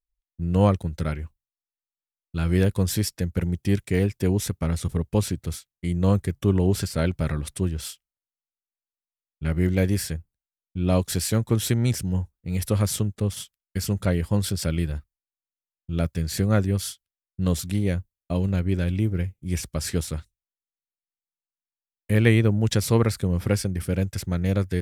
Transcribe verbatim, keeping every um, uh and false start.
No al contrario. La vida consiste en permitir que Él te use para sus propósitos y no en que tú lo uses a Él para los tuyos. La Biblia dice, la obsesión con sí mismo en estos asuntos es un callejón sin salida. La atención a Dios nos guía a una vida libre y espaciosa. He leído muchas obras que me ofrecen diferentes maneras de